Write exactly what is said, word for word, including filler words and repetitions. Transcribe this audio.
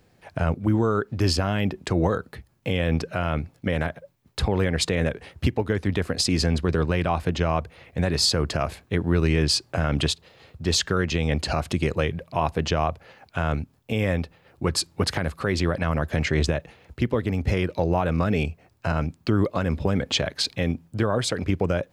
Uh, we were designed to work. And um, man, I totally understand that people go through different seasons where they're laid off a job, and that is so tough. It really is um, just discouraging and tough to get laid off a job. Um, and what's what's kind of crazy right now in our country is that people are getting paid a lot of money um, through unemployment checks. And there are certain people that